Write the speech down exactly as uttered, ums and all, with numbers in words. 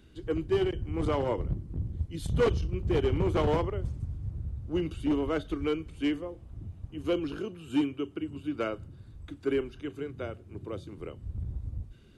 a meter mãos à obra. E se todos meterem mãos à obra, o impossível vai se tornando possível e vamos reduzindo a perigosidade que teremos que enfrentar no próximo verão.